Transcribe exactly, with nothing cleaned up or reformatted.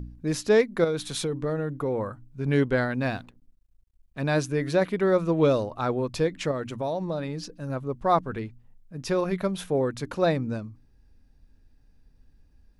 The estate goes to Sir Bernard Gore, the new baronet, and as the executor of the will I will take charge of all moneys and of the property until he comes forward to claim them.